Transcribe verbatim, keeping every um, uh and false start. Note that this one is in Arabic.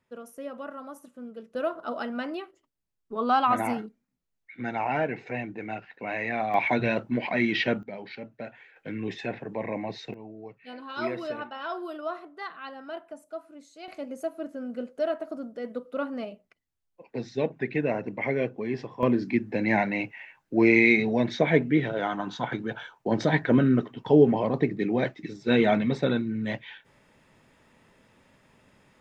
دراسية بره مصر في انجلترا او المانيا. والله ما انا ع- العظيم. ما انا عارف، فاهم دماغك، ما هي حاجه طموح اي شاب او شابه انه يسافر بره مصر و... يعني هأول ويسعى. هبقى اول واحدة على مركز كفر الشيخ اللي سافرت انجلترا تاخد الد- الدكتوراه هناك. بالظبط كده، هتبقى حاجه كويسه خالص جدا يعني. و... وانصحك بيها، يعني انصحك بيها، وانصحك كمان انك تقوي مهاراتك دلوقتي ازاي، يعني مثلا